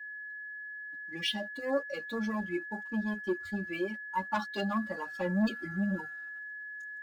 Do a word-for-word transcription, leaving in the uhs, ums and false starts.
Le château est aujourd'hui propriété privée appartenant à la famille Luneau.